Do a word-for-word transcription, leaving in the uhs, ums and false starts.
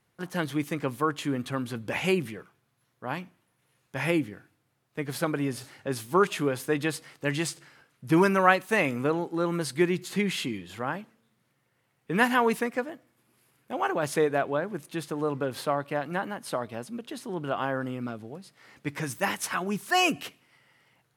A lot of times we think of virtue in terms of behavior, right? Behavior. Think of somebody as, as virtuous. They just, they're just doing the right thing. Little, little Miss Goody Two-Shoes, right? Isn't that how we think of it? Now, why do I say it that way with just a little bit of sarcasm? Not, not sarcasm, but just a little bit of irony in my voice. Because that's how we think.